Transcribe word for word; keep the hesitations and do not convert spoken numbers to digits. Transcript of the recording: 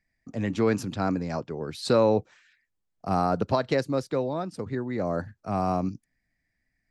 and enjoying some time in the outdoors. So uh, the podcast must go on. So here we are. Um,